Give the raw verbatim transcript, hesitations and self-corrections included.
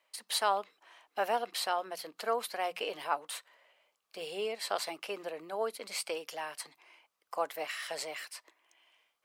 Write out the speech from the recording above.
Het is een psalm, maar wel een psalm met een troostrijke inhoud. De Heer zal zijn kinderen nooit in de steek laten, kortweg gezegd.